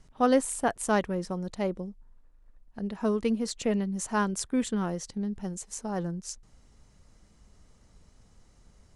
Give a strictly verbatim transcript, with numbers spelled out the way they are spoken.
Hollis sat sideways on the table, and holding his chin in his hand scrutinized him in pensive silence.